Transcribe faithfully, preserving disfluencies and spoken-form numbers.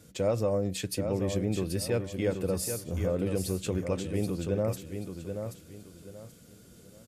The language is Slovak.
čas a oni všetci čas, boli, že Windows desať a teraz ľuďom sa začali tlačiť Windows jedenásť.